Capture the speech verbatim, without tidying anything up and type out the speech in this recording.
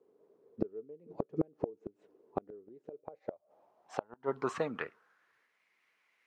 The remaining Ottoman forces under Veysel Pasha surrendered the same day.